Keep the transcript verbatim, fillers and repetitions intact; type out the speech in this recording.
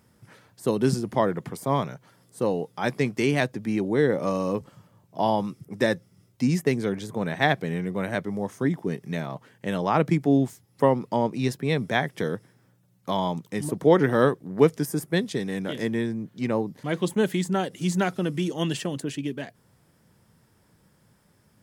So this is a part of the persona. So I think they have to be aware of um, that these things are just going to happen, and they're going to happen more frequent now. And a lot of people from um, E S P N backed her um, and supported her with the suspension. And yeah. and then you know Michael Smith, he's not he's not going to be on the show until she get back.